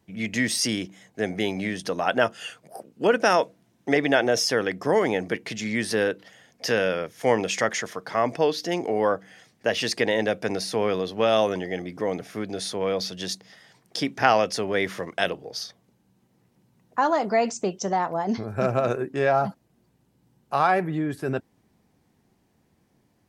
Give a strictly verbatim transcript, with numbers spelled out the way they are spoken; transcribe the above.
you do see them being used a lot. Now, what about maybe not necessarily growing in, but could you use it to form the structure for composting, or that's just going to end up in the soil as well, and you're going to be growing the food in the soil? So just keep pallets away from edibles. I'll let Greg speak to that one. uh, yeah. I've used in the